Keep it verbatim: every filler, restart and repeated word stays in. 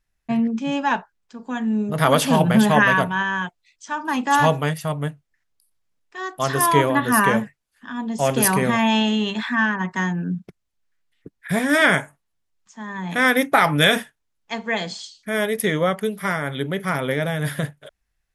เป็นที่แบบทุกคนต้องถามพูดถึว่าชอบไหมงฮือฮาชอบไหมก่อนมากชอบไหมก็ชอบไหมชอบไหม ก็ on ช the อบ scale นะ on the คะ scale on the on the scale scale ให้ห้าละกันห้าใช่ ห้านี่ต่ำนะ average ห้านี่ถือว่าเพิ่งผ่านหรือไม่ผ่านเลยก็ได้นะ